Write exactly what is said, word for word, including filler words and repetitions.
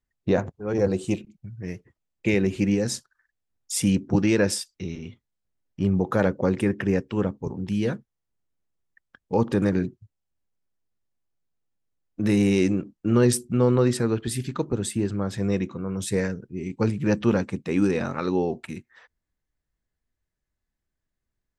Ya, te voy a elegir. Eh, ¿qué elegirías si pudieras eh, invocar a cualquier criatura por un día o tener el de, no es, no, no dice algo específico, pero sí es más genérico, no, no sea eh, cualquier criatura que te ayude a algo que,